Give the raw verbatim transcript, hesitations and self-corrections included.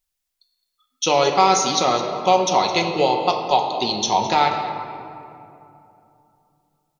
在巴士上，剛才經過北角電廠街。